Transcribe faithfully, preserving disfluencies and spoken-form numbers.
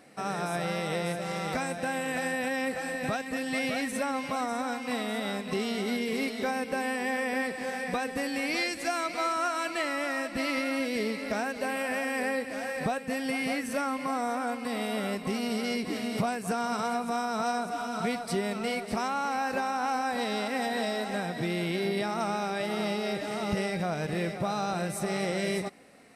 कदर बदली ज़माने दी, कदर बदली ज़माने दी, कदर बदली ज़माने दी। फज़ावा विच निखार आए, नबी आए थे हर पासे।